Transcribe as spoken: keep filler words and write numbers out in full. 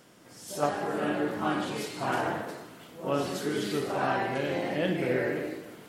suffered under Pontius Pilate, was crucified and buried,